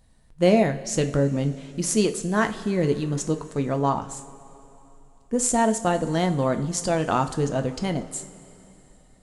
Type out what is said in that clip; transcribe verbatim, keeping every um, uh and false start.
"There," said Bergman, "you see it's not here that you must look for your loss." This satisfied the landlord, and he started off to his other tenants.